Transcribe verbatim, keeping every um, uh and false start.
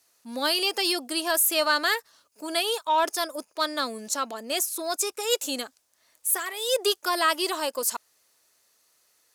मैले त यो गृह सेवामा कुनै अड्चन उत्पन्न हुन्छ भन्ने सोचेकै थिइनँ। साह्रै दिक्क लागिरहेको छ।